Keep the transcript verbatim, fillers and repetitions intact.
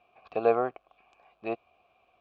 delivered.